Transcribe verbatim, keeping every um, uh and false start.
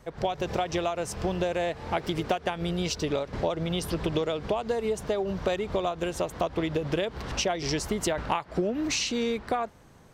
Poate trage la răspundere activitatea miniștrilor. Ori ministrul Tudorel Toader este un pericol la adresa statului de drept și a justiției acum și ca